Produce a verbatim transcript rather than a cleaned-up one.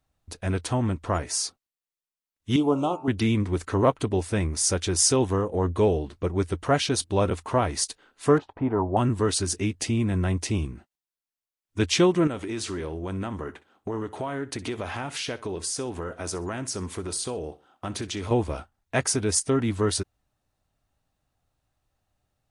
and atonement price. Ye were not redeemed with corruptible things such as silver or gold but with the precious blood of Christ, First Peter one verses eighteen and nineteen. The children of Israel when numbered, were required to give a half shekel of silver as a ransom for the soul, unto Jehovah, Exodus thirty verses